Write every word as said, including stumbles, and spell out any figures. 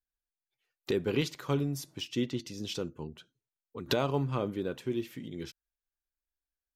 Der Bericht Collins bestätigt diesen Standpunkt, und darum haben wir natürlich für ihn gestimmt.